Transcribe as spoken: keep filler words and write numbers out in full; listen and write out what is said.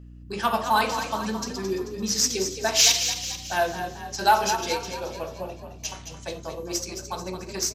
We have applied for funding to do mesoscale fish, um, so that was rejected, but we're going to try and find other ways to get funding, because